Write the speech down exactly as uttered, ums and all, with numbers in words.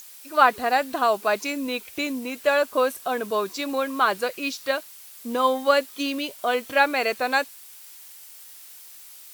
वाठारांत धांवपाची निखटी नितळ खोस अणभवची म्हूण म्हाजो इश्ट णव्वद किमी अल्ट्रा मॅरेथॉनांत